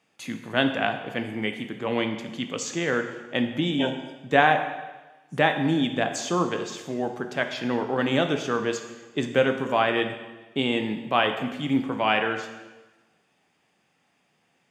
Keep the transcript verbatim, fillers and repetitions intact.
to prevent that. If anything, they keep it going to keep us scared. And B, yeah. that that need, that service for protection or, or any other service is better provided in by competing providers